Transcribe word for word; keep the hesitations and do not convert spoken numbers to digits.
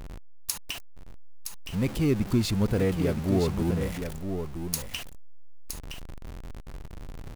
Nĩkĩ thikũ ici mũtarendia nguo ndune?